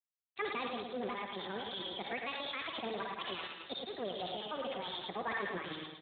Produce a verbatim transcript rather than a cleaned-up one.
How many times have you seen the weather and own it, and the first time you try it, it's only one second out? It's equally as good, and it's always this way, the Bulldog comes to mind.